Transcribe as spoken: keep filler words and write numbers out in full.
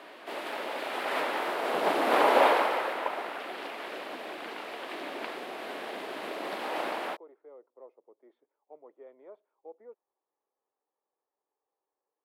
Κορυφαίο εκπρόσωπο της ομογένειας, ο οποίος